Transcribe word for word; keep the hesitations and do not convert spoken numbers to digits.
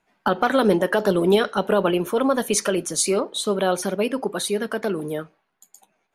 El Parlament de Catalunya aprova l'Informe de Fiscalització sobre el Servei d'Ocupació de Catalunya.